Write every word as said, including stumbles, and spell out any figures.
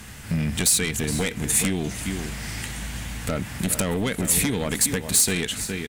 and just see if they're wet with fuel. But if they were wet with fuel, I'd expect to see it